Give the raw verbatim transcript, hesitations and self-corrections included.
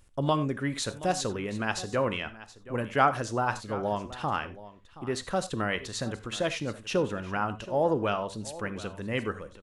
Among the Greeks of Thessaly and Macedonia, when a drought has lasted a long time, it is customary to send a procession of children round to all the wells and springs of the neighborhood.